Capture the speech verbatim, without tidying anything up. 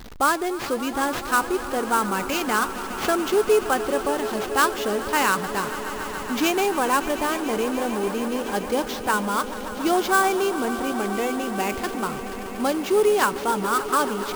ઉત્પાદન સુવિધા સ્થાપિત કરવા માટેના સમજૂતી પત્ર પર હસ્તાક્ષર થયા હતા, જેને વડાપ્રધાન નરેન્દ્ર મોદીની અધ્યક્ષતામાં યોજાયેલી મંત્રીમંડળની બેઠકમાં મંજૂરી આપવામાં આવી છે.